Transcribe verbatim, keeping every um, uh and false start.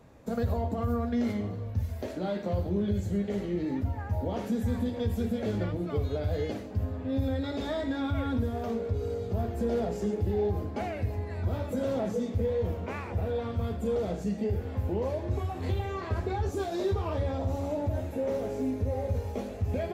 Tell me up and running like a bull is spinning. What is the thing that's sitting in the book of life? Na na na na na. What a shike, what a shike, Allah what a shike. Oh my God, that's a ibaya. What a shike.